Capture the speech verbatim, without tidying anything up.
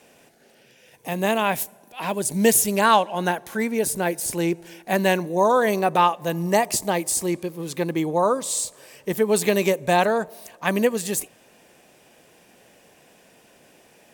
And then I, I was missing out on that previous night's sleep and then worrying about the next night's sleep, if it was going to be worse, if it was going to get better. I mean, it was just